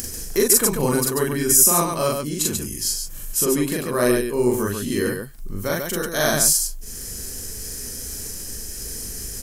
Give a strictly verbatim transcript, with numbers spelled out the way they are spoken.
its components are going to be the sum of each of these. So we can write it over here, vector S